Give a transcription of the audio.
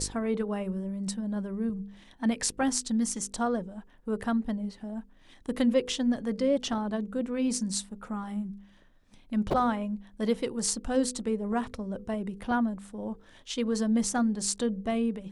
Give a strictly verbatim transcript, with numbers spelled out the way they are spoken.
hurried away with her into another room, and expressed to Missus Tulliver, who accompanied her, the conviction that the dear child had good reasons for crying, implying that if it was supposed to be the rattle that baby clamoured for, she was a misunderstood baby.